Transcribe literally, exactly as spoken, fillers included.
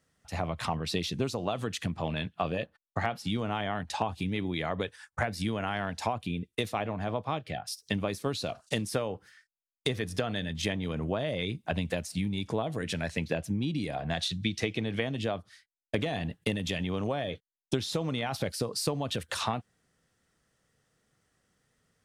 to have a conversation. There's a leverage component of it. Perhaps you and I aren't talking, maybe we are, but perhaps you and I aren't talking if I don't have a podcast and vice versa. And so if it's done in a genuine way, I think that's unique leverage. And I think that's media, and that should be taken advantage of, again, in a genuine way. There's so many aspects. So, so much of content